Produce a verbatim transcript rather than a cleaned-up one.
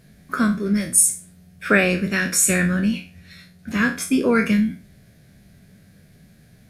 Compliments. Pray without ceremony, without the organ.